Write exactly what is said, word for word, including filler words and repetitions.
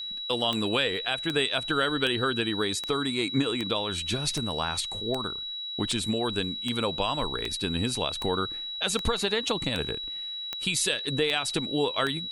along the way. After they, after everybody heard that he raised thirty-eight million dollars just in the last quarter, which is more than even Obama raised in his last quarter as a presidential candidate. He said, they asked him, well, are you